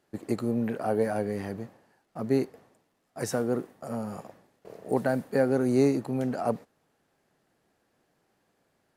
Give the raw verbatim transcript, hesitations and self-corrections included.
equipment आ गए आ गए है अभी अभी ऐसा अगर वो टाइम पे अगर ये इक्विपमेंट आप